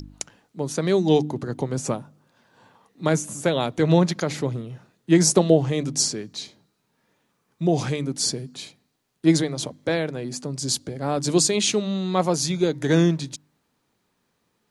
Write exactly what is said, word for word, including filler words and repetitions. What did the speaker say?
Bom, você é meio louco para começar. Mas, sei lá, tem um monte de cachorrinho. E eles estão morrendo de sede. Morrendo de sede. E eles vêm na sua perna e estão desesperados. E você enche uma vasilha grande de